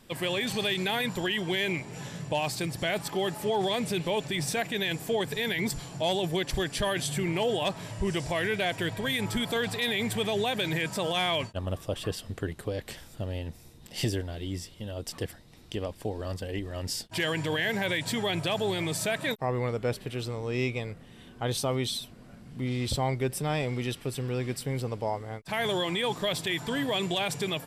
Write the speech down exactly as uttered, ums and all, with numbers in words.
The Phillies with a nine three win. Boston's bats scored four runs in both the second and fourth innings, all of which were charged to Nola, who departed after three and two-thirds innings with eleven hits allowed. I'm going to flush this one pretty quick. I mean, these are not easy. You know, it's different. Give up four runs and eight runs. Jarren Duran had a two-run double in the second. Probably one of the best pitchers in the league, and I just thought we just, we saw him good tonight, and we just put some really good swings on the ball, man. Tyler O'Neill crushed a three-run blast in the